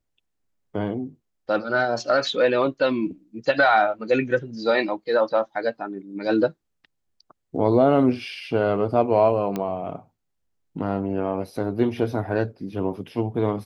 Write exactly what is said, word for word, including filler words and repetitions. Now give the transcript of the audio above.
فاهم. طيب انا هسألك سؤال، لو انت م- متابع مجال الجرافيك ديزاين او كده، او تعرف حاجات عن المجال ده؟ والله انا مش بتابعه أوي، او ما ما يعني ما بستخدمش مثلا حاجات شبه فوتوشوب وكده، ما